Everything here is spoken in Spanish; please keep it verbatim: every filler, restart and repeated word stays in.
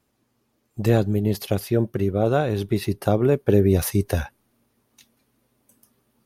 De administración privada, es visitable previa cita.